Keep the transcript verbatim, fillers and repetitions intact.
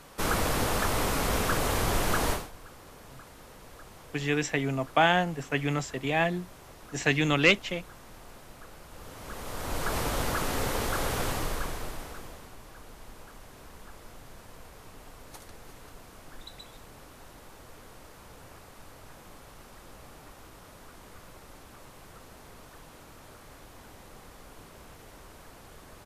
Pues yo desayuno pan, desayuno cereal, desayuno leche.